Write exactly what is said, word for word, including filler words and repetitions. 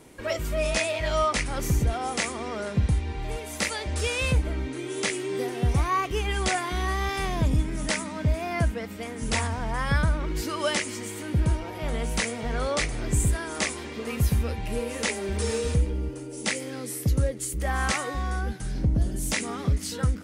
Everything awesome. Please forgive me that I get wise on everything now. I'm too anxious to do anything awesome. Please forgive me. Get all stretched out, but a small chunk.